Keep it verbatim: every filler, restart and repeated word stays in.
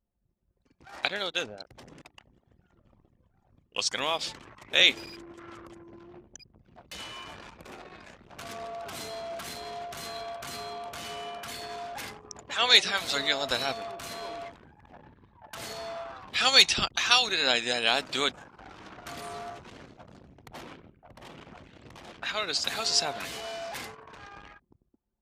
I don't know who did that. Let's get him off. Hey! How many times are you gonna let that happen? How many times? How did I, did I do it? How did this? How's this happening?